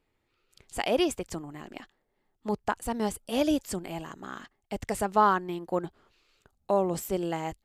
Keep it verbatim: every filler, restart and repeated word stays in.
Sä edistit sun unelmia, mutta sä myös elit sun elämää, etkä sä vaan niin kun ollut silleen, että